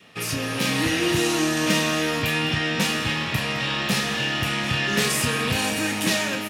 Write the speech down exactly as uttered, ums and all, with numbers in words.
Listen, I forget